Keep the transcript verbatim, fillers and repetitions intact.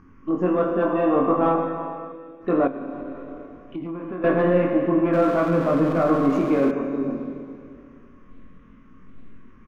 মুসের বাচ্চা যে যতটা লাগে, কিছু ক্ষেত্রে দেখা যায় কুকুর বিড়াল থাকলে তাদেরকে আরো বেশি কেয়ার করতে হয়।